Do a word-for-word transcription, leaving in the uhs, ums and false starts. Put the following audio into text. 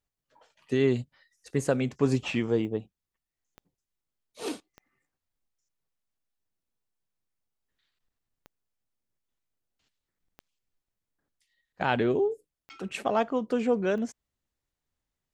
ter esse pensamento positivo aí, velho. Cara, eu tô te falar que eu tô jogando